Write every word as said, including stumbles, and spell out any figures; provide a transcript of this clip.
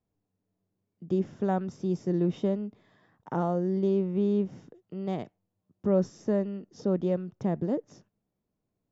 Difflam C Solution, Aleve Naproxen Sodium Tablets